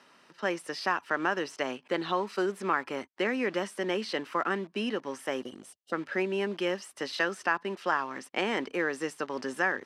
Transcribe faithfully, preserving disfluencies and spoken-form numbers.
place to shop for Mother's Day than Whole Foods Market. They're your destination for unbeatable savings, from premium gifts to show-stopping flowers and irresistible desserts.